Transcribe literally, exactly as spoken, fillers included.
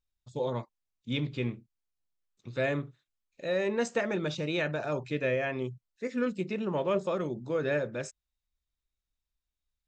فقراء يمكن، فاهم؟ آه، الناس تعمل مشاريع بقى وكده، يعني في حلول كتير لموضوع الفقر والجوع ده. بس